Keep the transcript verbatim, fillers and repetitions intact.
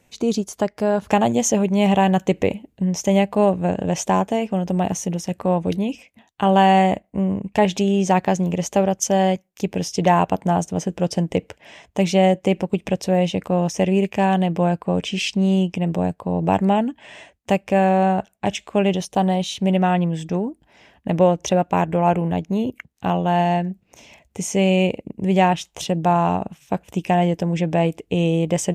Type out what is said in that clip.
Můžete říct, tak v Kanadě se hodně hraje na typy. Stejně jako ve státech, ono to mají asi dost jako od nich, ale každý zákazník restaurace ti prostě dá patnáct až dvacet procent tip. Takže ty, pokud pracuješ jako servírka nebo jako číšník nebo jako barman, tak ačkoliv dostaneš minimální mzdu nebo třeba pár dolarů na dní, ale ty si vyděláš třeba, fakt v té Kanadě to může být i deset